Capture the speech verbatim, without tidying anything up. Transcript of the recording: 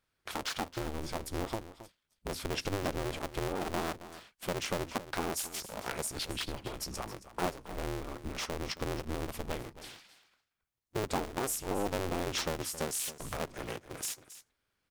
Quatschfaktor, was ich jetzt mache. Das für die Stimme natürlich optimal, aber für einen schönen Podcast reiße ich mich nochmal zusammen. Also kann man eine schöne Stunde miteinander verbringen. Und dann, was war denn mein schönstes Werterlebnis?